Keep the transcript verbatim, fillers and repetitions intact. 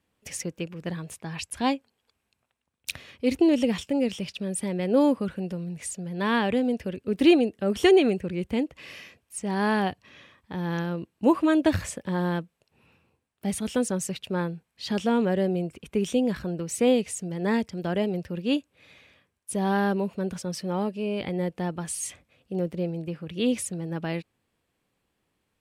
төсвүүдийг бүгд хамтдаа харцгаая. Эрдэнэ үлэг алтан гэрлэгч маань сайн байна уу? Хөөрхөн дүмэн гэсэн байна. Орой минь өдрийн минь өглөөний минь төргий танд. За мөнх мандах баясгалан сонсогч маань шалом орой минь итгэлийн ахан дүүсээ гэсэн байна. Чамд орой минь төргий. За мөнх мандах сонсогч Оги Анада бас энэ өдрийн мэндийг хүргэе гэсэн байна. Баяр